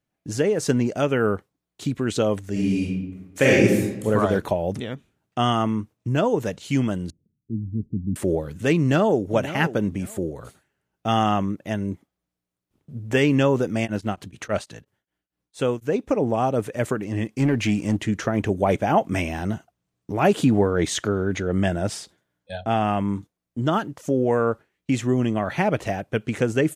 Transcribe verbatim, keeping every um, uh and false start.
Zaius and the other keepers of the faith, whatever right. they're called, yeah. um, know that humans existed before. They know what no, happened no. before. Um, and they know that man is not to be trusted. So they put a lot of effort and energy into trying to wipe out man like he were a scourge or a menace. Yeah. Um, not for he's ruining our habitat, but because they